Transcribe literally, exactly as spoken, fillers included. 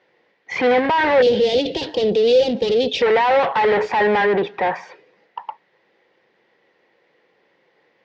Sin embargo, los realistas contuvieron por dicho lado a los almagristas.